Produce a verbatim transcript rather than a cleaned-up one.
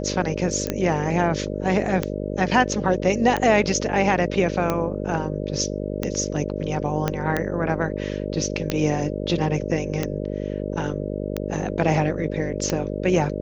It's funny because yeah, I have I have I've had some heart things. I just I had a P F O. Um, just it's like when you have a hole in your heart or whatever, just can be a genetic thing, and um, uh, but I had it repaired. So, but yeah.